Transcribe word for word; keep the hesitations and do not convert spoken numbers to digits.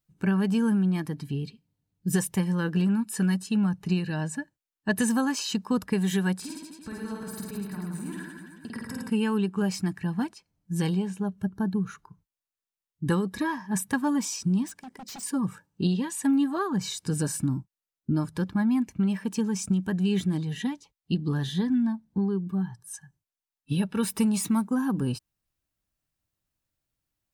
проводила меня до двери, заставила оглянуться на Тима три раза, отозвалась щекоткой в животе, повела по ступенькам вверх, и как только я улеглась на кровать, залезла под подушку. До утра оставалось несколько часов, и я сомневалась, что засну. Но в тот момент мне хотелось неподвижно лежать и блаженно улыбаться. Я просто не смогла бы